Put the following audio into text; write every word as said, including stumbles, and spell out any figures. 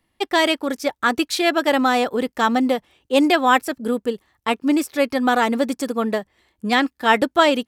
ജീവനക്കാരെക്കുറിച്ച് അധിക്ഷേപകരമായ ഒരു കമൻറ് എൻറെ വാട്ട്സ്ആപ്പ് ഗ്രൂപ്പിൽ അഡ്മിനിസ്ട്രേറ്റർമാർ അനുവദിച്ചതുകൊണ്ട് ഞാൻ കടുപ്പായിരി